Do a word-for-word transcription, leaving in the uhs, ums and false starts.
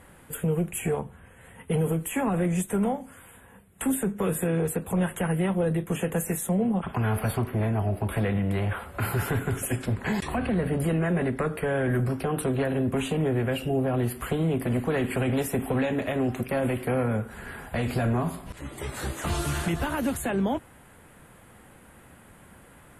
Une rupture. Et une rupture avec justement tout ce, ce, cette première carrière où elle a des pochettes assez sombres. On a l'impression que Mylène a rencontré la lumière. C'est tout. Je crois qu'elle avait dit elle-même à l'époque euh, le bouquin de Sogyal Rinpoché lui avait vachement ouvert l'esprit et que du coup elle avait pu régler ses problèmes, elle en tout cas avec, euh, avec la mort. Mais paradoxalement,